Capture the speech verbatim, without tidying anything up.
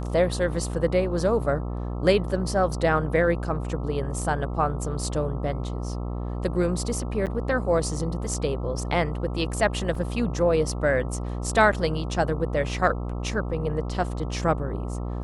their service for the day was over, laid themselves down very comfortably in the sun upon some stone benches. The grooms disappeared with their horses into the stables, and, with the exception of a few joyous birds, startling each other with their sharp chirping in the tufted shrubberies,